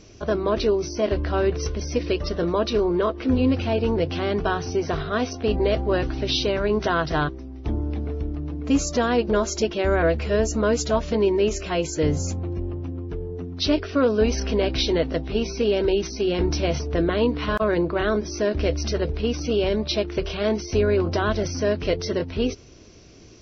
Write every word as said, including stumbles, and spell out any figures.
Other modules set a code specific to the module not communicating. The CAN bus is a high-speed network for sharing data. This diagnostic error occurs most often in these cases. Check for a loose connection at the P C M E C M. Test the main power and ground circuits to the P C M. Check the CAN serial data circuit to the P C M.